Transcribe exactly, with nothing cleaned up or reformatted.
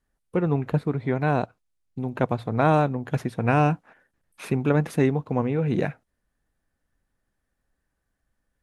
pero nunca surgió nada. Nunca pasó nada, nunca se hizo nada. Simplemente seguimos como amigos y ya.